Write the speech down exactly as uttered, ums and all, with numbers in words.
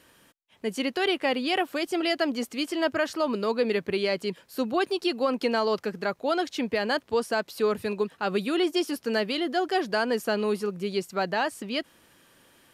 На территории карьеров этим летом действительно прошло много мероприятий. Субботники, гонки на лодках-драконах, чемпионат по сапсерфингу. А в июле здесь установили долгожданный санузел, где есть вода, свет